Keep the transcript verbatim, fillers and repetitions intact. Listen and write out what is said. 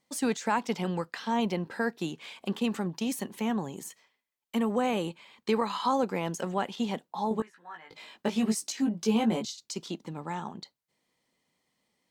who attracted him were kind and perky and came from decent families. In a way, they were holograms of what he had always wanted, but he was too damaged to keep them around.